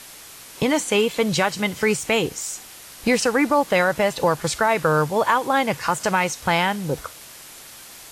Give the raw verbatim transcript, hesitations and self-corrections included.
In a safe and judgment-free space, your Cerebral therapist or prescriber will outline a customized plan with